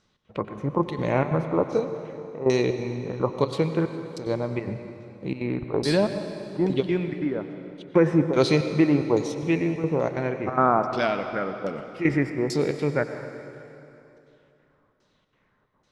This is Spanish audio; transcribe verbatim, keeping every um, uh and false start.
Porque sí, porque me dan más plata, eh, los call centers se ganan bien. Y pues, Mira, ¿quién, yo, quién diría? pues sí, pero si es bilingüe, si es bilingüe se va a ganar bien. Ah, claro, claro, claro. Sí, sí, sí, eso, eso es acá.